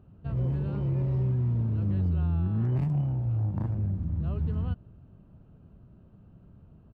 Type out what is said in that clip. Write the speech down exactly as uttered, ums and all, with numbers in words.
lo que es la, la última manga.